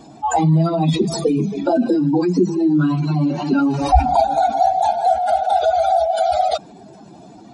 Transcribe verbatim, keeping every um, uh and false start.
I know I should sleep, but the voices in my head don't.